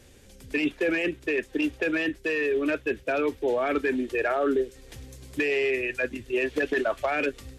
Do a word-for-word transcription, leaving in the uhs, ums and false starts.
Tristemente, tristemente un atentado cobarde, miserable de las disidencias de la FARC